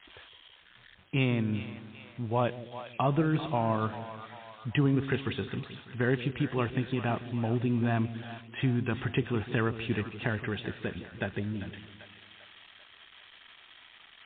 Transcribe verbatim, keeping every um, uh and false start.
in what others are doing with CRISPR systems. Very few people are thinking about molding them to the particular therapeutic characteristics that, that they need.